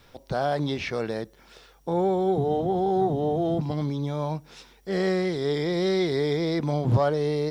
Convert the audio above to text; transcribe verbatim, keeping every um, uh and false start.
Montagne et Cholette, oh, oh, oh, oh, mon mignon, et, et, et mon valet.